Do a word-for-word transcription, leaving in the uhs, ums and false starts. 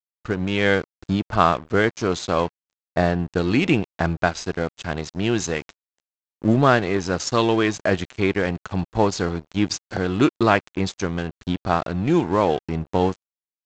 premier E-pop virtuoso and the leading ambassador of Chinese music. Wuman is a soloist, educator, and composer who gives her lute-like instrument pipa a new role in both